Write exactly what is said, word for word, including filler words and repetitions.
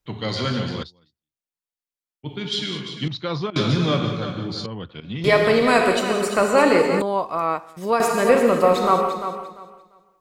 указания власти. Вот и все. Им сказали, не надо так голосовать. Они... Я понимаю, почему им сказали, но а, власть, наверное, должна...